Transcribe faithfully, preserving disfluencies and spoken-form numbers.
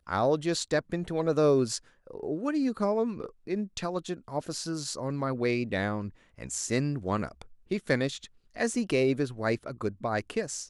I'll just step into one of those, what do you call them, intelligent offices on my way down and send one up," he finished as he gave his wife a goodbye kiss.